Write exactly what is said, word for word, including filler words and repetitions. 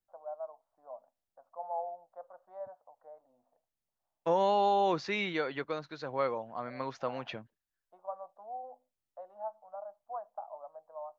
te voy a dar opciones. Es como un ¿qué prefieres o qué eliges? Oh, sí, yo, yo conozco ese juego. A mí me gusta Exacto. mucho. Y cuando tú elijas una respuesta, obviamente va a